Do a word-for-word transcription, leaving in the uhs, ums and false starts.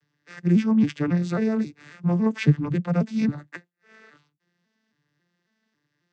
Když ho měšťané zajali, mohlo všechno vypadat jinak.